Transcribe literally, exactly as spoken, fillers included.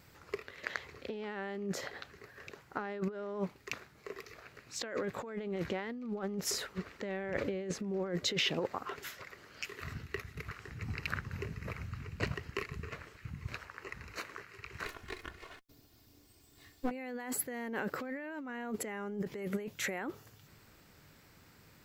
and I will start recording again once there is more to show off. We are less than a quarter of a mile down the Big Lake Trail.